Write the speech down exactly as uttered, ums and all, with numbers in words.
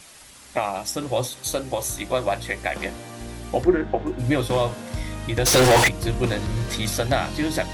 啊，生活生活习惯完全改变。我不能，我不没有说你的生活品质不能提升啊，就是想